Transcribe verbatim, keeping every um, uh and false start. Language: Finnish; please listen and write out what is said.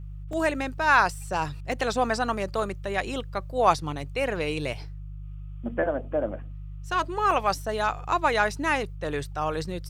Puhelimen päässä Etelä-Suomen Sanomien toimittaja Ilkka Kuosmanen. Terve Ile. No terve, terve. Sä oot Malvassa ja avajaisnäyttelystä olisi nyt